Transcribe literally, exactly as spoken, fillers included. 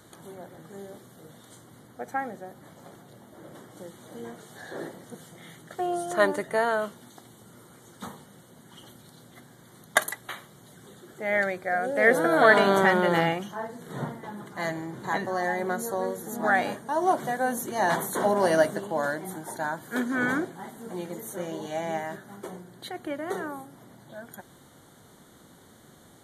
We are real fish. What time is it? It's time to go. There we go. There's the chordate tendinae. And papillary muscles. Right. Oh, look, there goes, yeah, it's totally like the cords and stuff. Mm-hmm. And you can see, yeah. Check it out. Okay.